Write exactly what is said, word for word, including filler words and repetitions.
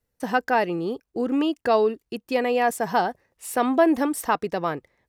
सहकारिणी उर्मी कौल् इत्यनया सह सम्बन्धं स्थापितवान्।